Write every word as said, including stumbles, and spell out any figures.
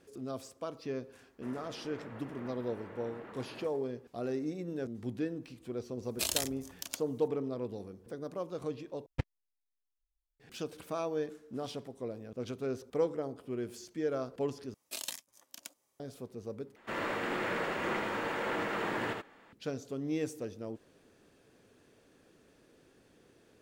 Na wsparcie naszych dóbr narodowych, bo kościoły, ale i inne budynki, które są zabytkami, są dobrem narodowym. Tak naprawdę chodzi o to, żeby przetrwały nasze pokolenia. Także to jest program, który wspiera polskie państwo, te zabytki. Często nie stać na